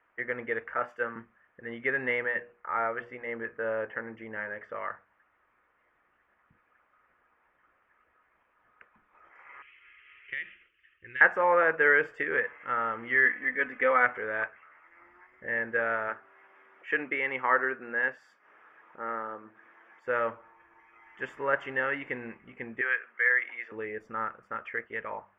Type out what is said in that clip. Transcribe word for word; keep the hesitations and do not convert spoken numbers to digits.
you're going to get a custom, and then you get to name it. I obviously named it the Turner G nine X R. Okay, and that's all that there is to it. Um, you're you're good to go after that, and uh, shouldn't be any harder than this. Um, so just to let you know, you can you can do it very easily. It's not it's not tricky at all.